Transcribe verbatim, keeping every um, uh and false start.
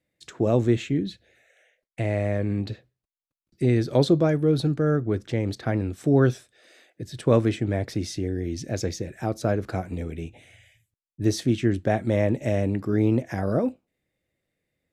twelve issues, and is also by Rosenberg with James Tynion the fourth. It's a twelve-issue maxi series, as I said, outside of continuity. This features Batman and Green Arrow.